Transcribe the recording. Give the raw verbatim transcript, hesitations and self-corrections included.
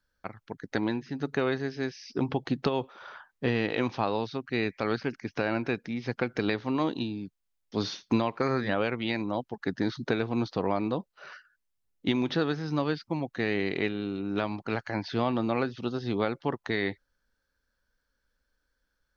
porque también siento que a veces es un poquito eh, enfadoso que tal vez el que está delante de ti saca el teléfono y pues no alcanzas ni a ver bien, ¿no? Porque tienes un teléfono estorbando y muchas veces no ves como que el, la, la canción o no la disfrutas igual porque